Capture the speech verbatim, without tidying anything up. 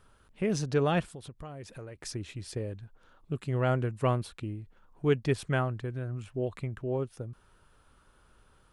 "Here's a delightful surprise, Alexei," she said, looking around at Vronsky, who had dismounted and was walking towards them.